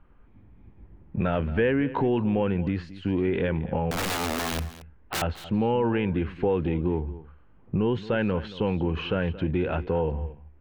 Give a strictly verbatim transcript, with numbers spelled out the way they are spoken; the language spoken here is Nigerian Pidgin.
Na very cold morning this two a m on as small rain dey fall dey go, no sign of sun go shine today at all.